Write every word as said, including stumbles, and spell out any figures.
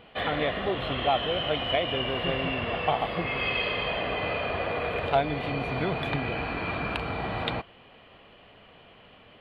常年不平嘎，这很在这这这啊，常年平时都平的。